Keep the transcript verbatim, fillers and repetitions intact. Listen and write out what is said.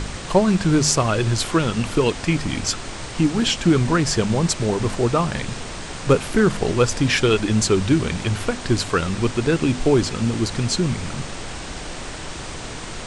Calling to his side his friend Philoctetes, he wished to embrace him once more before dying, but fearful lest he should, in so doing, infect his friend with the deadly poison that was consuming him.